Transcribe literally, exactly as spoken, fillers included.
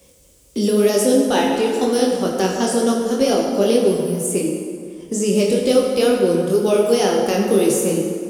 ল'ৰাজন পাৰ্টিৰ সময়ত হতাশাজনকভাৱে অকলে বহি আছিল, যিহেতু তেওঁক তেওঁৰ বন্ধুবৰ্গই আওকাণ কৰিছিল।